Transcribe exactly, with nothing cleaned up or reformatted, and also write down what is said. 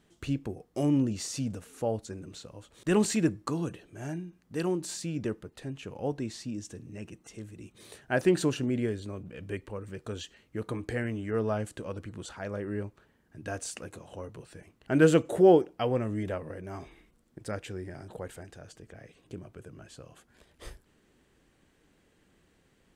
People only see the faults in themselves. They don't see the good, man. They don't see their potential. All they see is the negativity. I think social media is not a big part of it because you're comparing your life to other people's highlight reel. And that's like a horrible thing. And there's a quote I want to read out right now. It's actually uh, quite fantastic. I came up with it myself.